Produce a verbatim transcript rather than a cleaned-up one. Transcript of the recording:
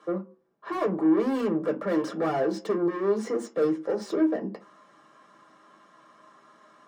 How grieved the prince was to lose his faithful servant!